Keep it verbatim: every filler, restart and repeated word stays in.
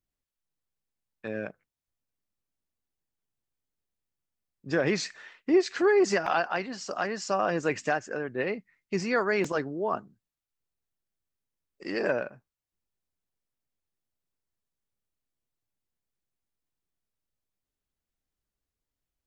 Yeah. Yeah, he's he's crazy. I, I just I just saw his like stats the other day. His E R A is like one. Yeah.